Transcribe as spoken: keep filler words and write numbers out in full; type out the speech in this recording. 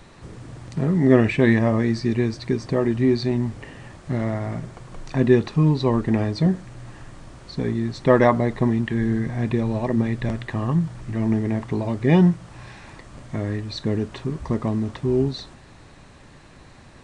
I'm going to show you how easy it is to get started using uh, Ideal Tools Organizer. So you start out by coming to ideal automate dot com. You don't even have to log in. Uh, you just go to click on the tools